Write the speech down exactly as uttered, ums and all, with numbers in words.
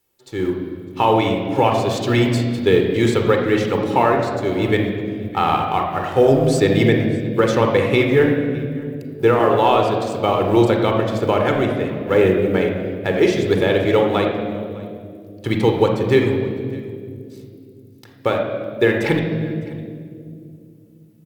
to how we cross the street, to the use of recreational parks, to even uh, our, our homes and even restaurant behavior. There are laws that just about rules that govern just about everything, right? And you may have issues with that if you don't like to be told what to do. But they're intended